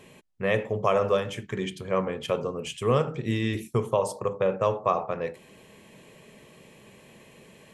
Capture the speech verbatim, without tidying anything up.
né? Comparando o anticristo realmente a Donald Trump e o falso profeta ao Papa, né?